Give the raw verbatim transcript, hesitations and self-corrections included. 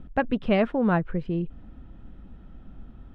But be careful, my pretty.